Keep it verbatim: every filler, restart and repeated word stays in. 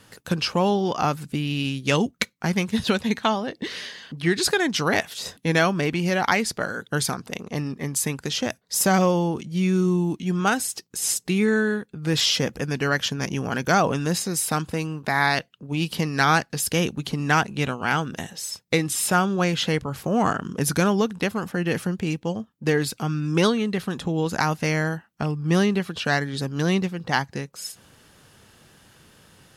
control of the yoke, I think is what they call it, you're just going to drift, you know, maybe hit an iceberg or something and, and sink the ship. So you, you must steer the ship in the direction that you want to go. And this is something that we cannot escape. We cannot get around this in some way, shape, or form. It's going to look different for different people. There's a million different tools out there, a million different strategies, a million different tactics.